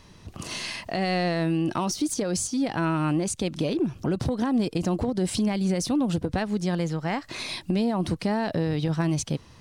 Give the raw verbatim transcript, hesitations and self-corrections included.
Euh, ensuite, il y a aussi un escape game. Le programme est en cours de finalisation, donc je ne peux pas vous dire les horaires, mais en tout cas, euh, il y aura un escape.